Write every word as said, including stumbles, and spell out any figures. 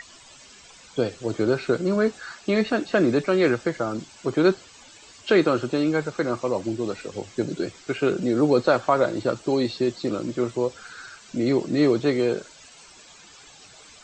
对，我觉得是因为因为像像你的专业是非常，我觉得这一段时间应该是非常好找工作的时候，对不对？就是你如果再发展一下多一些技能，就是说你有你有这个